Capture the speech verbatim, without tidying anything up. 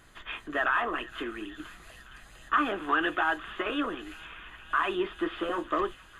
that I like to read. I have one about sailing. I used to sail boats